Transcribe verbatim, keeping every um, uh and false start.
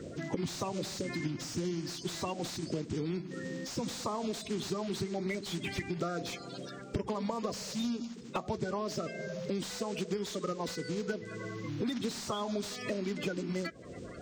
como o Salmo cento e vinte e seis, o Salmo cinquenta e um, são salmos que usamos em momentos de dificuldade, proclamando assim a poderosa unção de Deus sobre a nossa vida. O livro de Salmos é um livro de alimento,